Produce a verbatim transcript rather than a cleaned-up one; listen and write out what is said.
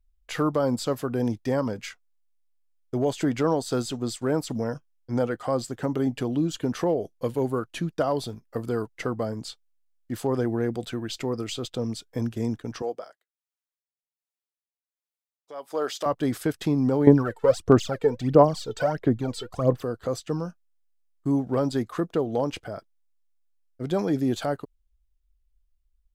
turbine suffered any damage. The Wall Street Journal says it was ransomware and that it caused the company to lose control of over two thousand of their turbines before they were able to restore their systems and gain control back. Cloudflare stopped a fifteen million requests per second DDoS attack against a Cloudflare customer who runs a crypto launchpad. Evidently, the attack